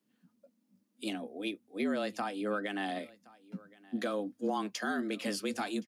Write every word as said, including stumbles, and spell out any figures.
you know, we, we really thought you were going to go long term because we thought you